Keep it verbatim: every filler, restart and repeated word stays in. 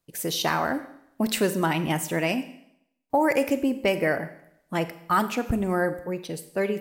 takes a shower, which was mine yesterday. Or it could be bigger, like entrepreneur reaches thirty